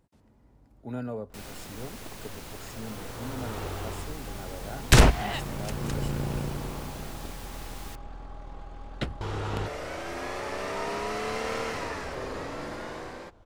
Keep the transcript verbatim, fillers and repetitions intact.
Una nova aplicació que proporciona una manera fàcil de navegar i instal·lar aplicacions.